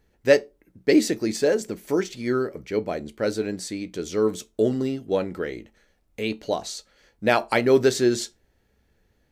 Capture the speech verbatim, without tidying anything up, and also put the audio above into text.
that basically says the first year of Joe Biden's presidency deserves only one grade, A plus. Now, I know this is